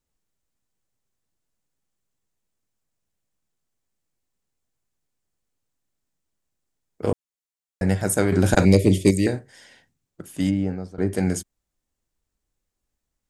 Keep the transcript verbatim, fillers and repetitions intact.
يعني حسب اللي خدناه في الفيزياء، في نظرية النسبة.